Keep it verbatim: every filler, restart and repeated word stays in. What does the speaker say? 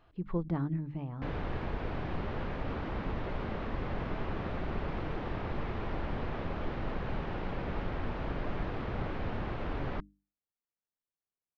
He pulled down her veil.